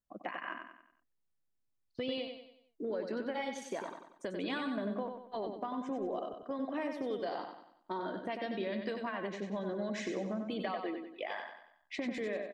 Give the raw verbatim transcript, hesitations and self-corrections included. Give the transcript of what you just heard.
好大。所以我就在想，怎么样能够帮助我更快速的，呃，在跟别人对话的时候，能够使用更地道的语言，甚至